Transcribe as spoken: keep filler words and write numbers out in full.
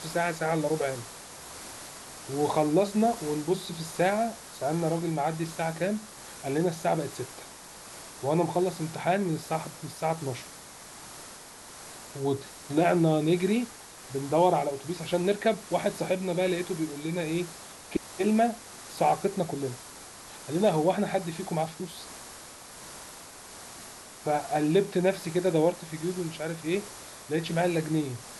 في ساعة ساعة الا ربع هنا. وخلصنا ونبص في الساعة، سألنا راجل معدي الساعة كام، قال لنا الساعة بقت ستة، وانا مخلص امتحان من الساعة من الساعة اتناشر. وطلعنا نجري بندور على اتوبيس عشان نركب. واحد صاحبنا بقى لقيته بيقول لنا ايه كلمة صعقتنا كلنا، قال لنا هو احنا حد فيكم معاه فلوس؟ فقلبت نفسي كده، دورت في جيوبي ومش عارف ايه، لقيتش معايا الا جنيه.